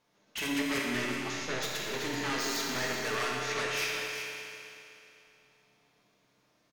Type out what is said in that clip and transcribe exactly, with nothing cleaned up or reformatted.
Gingerbread men are forced to live in houses made of their own flesh.